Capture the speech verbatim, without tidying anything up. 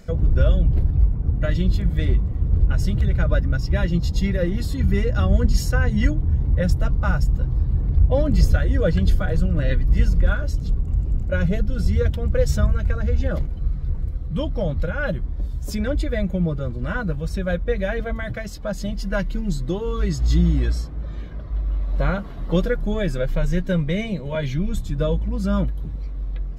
algodão, pra gente ver, assim que ele acabar de mastigar, a gente tira isso e vê aonde saiu esta pasta. Onde saiu, a gente faz um leve desgaste para reduzir a compressão naquela região. Do contrário, se não estiver incomodando nada, você vai pegar e vai marcar esse paciente daqui uns dois dias, tá? Outra coisa, vai fazer também o ajuste da oclusão.